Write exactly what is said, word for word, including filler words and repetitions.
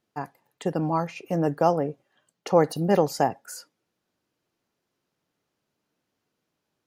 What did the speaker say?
back to the marsh in the gully towards Middlesex.